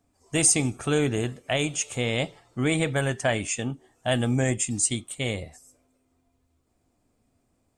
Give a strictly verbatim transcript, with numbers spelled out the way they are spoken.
This included aged care, rehabilitation and emergency care.